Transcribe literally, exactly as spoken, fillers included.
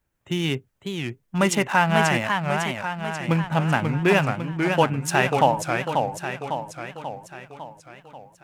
ที่ ที่ไม่ใช่ท่าง่ายอะ มึงทำหนังเรื่อง คนใช้ของ